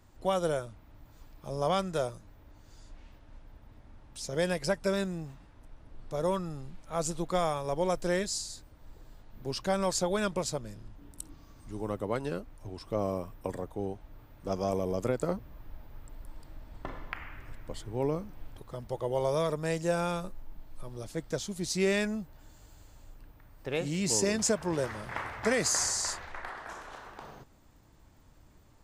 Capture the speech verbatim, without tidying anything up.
quadre en la banda, sabent exactament per on has de tocar la bola tres, buscant el següent emplaçament. Juga una cabanya a buscar el racó de dalt a la dreta. Passe bola. Tocant poca bola de vermella, amb l'efecte suficient i sense problema. tres.